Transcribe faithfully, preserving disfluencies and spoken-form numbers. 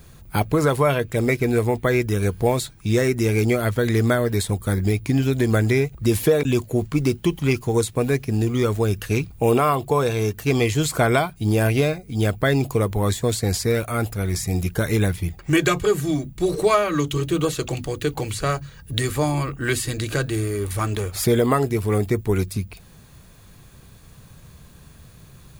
Après avoir réclamé que nous n'avons pas eu de réponse, il y a eu des réunions avec les membres de son cabinet qui nous ont demandé de faire les copies de toutes les correspondances que nous lui avons écrites. On a encore réécrit, mais jusqu'à là, il n'y a rien, il n'y a pas une collaboration sincère entre les syndicats et la ville. Mais d'après vous, pourquoi l'autorité doit se comporter comme ça devant le syndicat des vendeurs? C'est le manque de volonté politique.